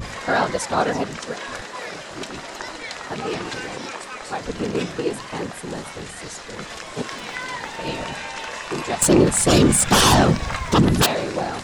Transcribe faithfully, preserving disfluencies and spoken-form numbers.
around the starter headed to it. And the Hyperkindi is handsomer than sister. Fair, dressing in the same style, very well.